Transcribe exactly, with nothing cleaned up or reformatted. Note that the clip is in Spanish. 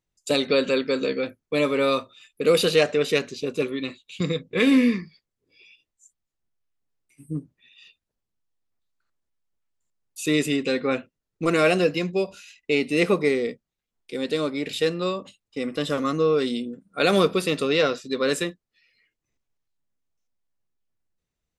Tal cual, tal cual, tal cual. Bueno, pero, pero vos ya llegaste, vos llegaste, llegaste al final. Sí, sí, tal cual. Bueno, hablando del tiempo, eh, te dejo que, que me tengo que ir yendo, que me están llamando y hablamos después en estos días, si te parece.